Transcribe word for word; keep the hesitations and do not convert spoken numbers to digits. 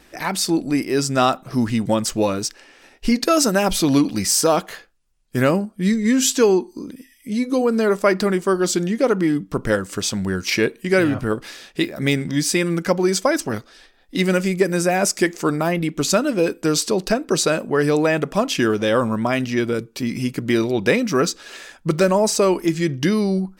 absolutely is not who he once was. He doesn't absolutely suck. You know, you, you still, you go in there to fight Tony Ferguson, you got to be prepared for some weird shit. You got to yeah. be prepared. He, I mean, we've seen in a couple of these fights where even if he's getting his ass kicked for ninety percent of it, there's still ten percent where he'll land a punch here or there and remind you that he, he could be a little dangerous. But then also, if you do